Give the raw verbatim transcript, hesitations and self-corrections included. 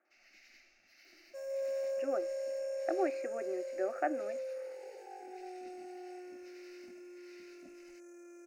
Джой, с тобой сегодня у тебя выходной.